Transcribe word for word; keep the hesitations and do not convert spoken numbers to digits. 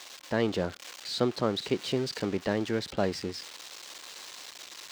Danger. Sometimes kitchens can be dangerous places.